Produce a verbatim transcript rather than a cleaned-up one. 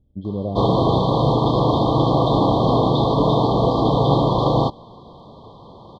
in generale.